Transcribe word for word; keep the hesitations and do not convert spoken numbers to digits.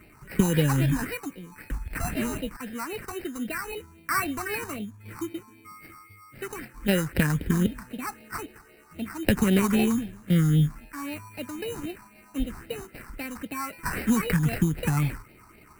Could I? I'll get my sympathy. As long as Tony from Galvin, I'm delivering. That is kind of cute. Okay, lady. Hmm. I believe in the thing that is about. That's kind of cute, though.